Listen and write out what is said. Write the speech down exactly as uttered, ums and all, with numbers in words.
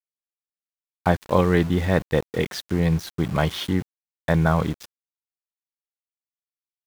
I've already had that experience with my sheep, and now it's